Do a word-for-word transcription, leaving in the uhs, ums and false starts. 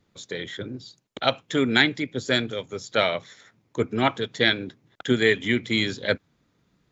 stations. Up to ninety percent of the staff could not attend to their duties at